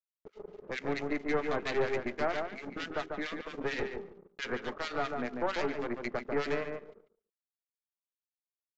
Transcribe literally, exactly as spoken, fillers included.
El municipio en materia digital implantación donde se recojan las mejoras y modificaciones